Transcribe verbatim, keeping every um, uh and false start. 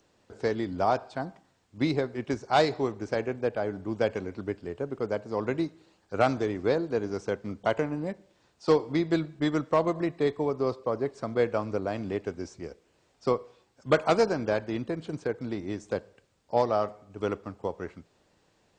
a fairly large chunk. We have, it is I who have decided that I will do that a little bit later, because that is already run very well. There is a certain pattern in it. So we will, we will probably take over those projects somewhere down the line later this year. So, but other than that, the intention certainly is that all our development cooperation